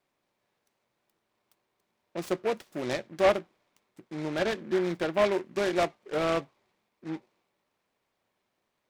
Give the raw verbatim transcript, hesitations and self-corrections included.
o să pot pune doar numere din intervalul doi la uh,